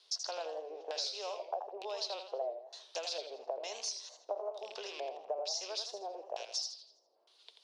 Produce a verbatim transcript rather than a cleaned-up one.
que la legislació atribueix al ple dels ajuntaments per l'acompliment de les seves finalitats.